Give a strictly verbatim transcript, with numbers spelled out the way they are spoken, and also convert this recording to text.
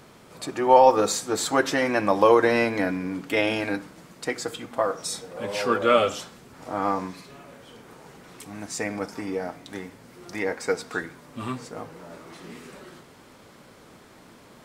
To do all this, the switching and the loading and gain, it takes a few parts. It sure does. Um, and the same with the uh, the the X S Pre. Mm-hmm. So.